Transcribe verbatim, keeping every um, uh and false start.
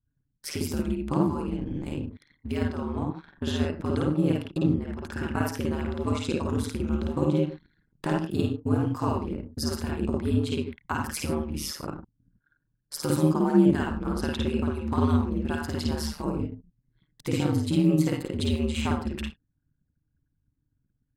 Z historii powojennej wiadomo, że podobnie jak inne podkarpackie narodowości o ruskim rodowodzie, tak i Łemkowie zostali objęci akcją Wisła. Stosunkowo niedawno zaczęli oni ponownie wracać na swoje. W tysiąc dziewięćset dziewięćdziesiątym